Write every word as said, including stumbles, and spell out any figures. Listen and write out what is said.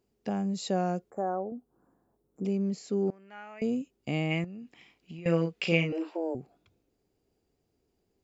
Tan Siak Kew, Lim Soo Ngee, and Loy Keng Foo.